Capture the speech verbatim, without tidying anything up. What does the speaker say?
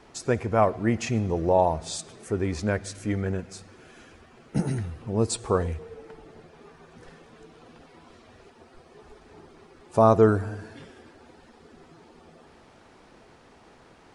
Let's think about reaching the lost for these next few minutes. Let's pray. Father,